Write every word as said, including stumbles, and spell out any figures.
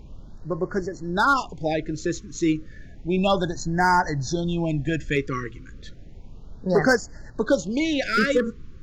But because it's not applied consistency, we know that it's not a genuine good faith argument. Yeah. Because because me, I...